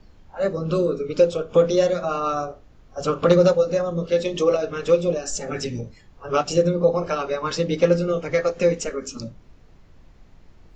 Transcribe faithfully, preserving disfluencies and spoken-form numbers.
আরে বন্ধু, তুমি তো চটপটি আর আহ, চটপটি কথা বলতে আমার মুখে হচ্ছে জল আস- মানে জল চলে আসছে আমার জিভে। আমি ভাবছি যে তুমি কখন খাওয়াবে, আমার সেই বিকেলের জন্য অপেক্ষা করতে ইচ্ছা করছিল।